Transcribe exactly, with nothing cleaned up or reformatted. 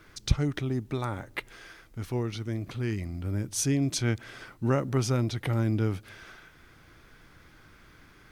totally black before it had been cleaned, and it seemed to represent a kind of